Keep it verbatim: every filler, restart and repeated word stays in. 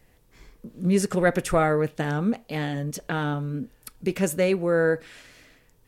musical repertoire with them. And um, because they were